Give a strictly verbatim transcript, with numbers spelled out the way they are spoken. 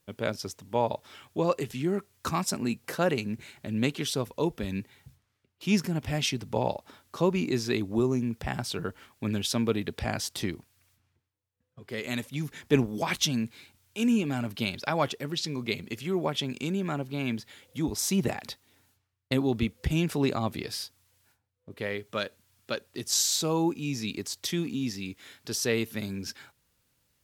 I pass us the ball. Well, if you're constantly cutting and make yourself open, he's going to pass you the ball. Kobe is a willing passer when there's somebody to pass to. Okay, and if you've been watching any amount of games, I watch every single game. If you're watching any amount of games, you will see that. It will be painfully obvious. Okay, but but it's so easy. It's too easy to say things